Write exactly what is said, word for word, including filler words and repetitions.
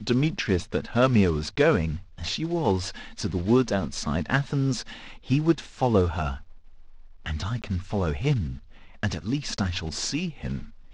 Demetrius that Hermia was going, as she was, to the wood outside Athens, he would follow her. And I can follow him, and at least I shall see him.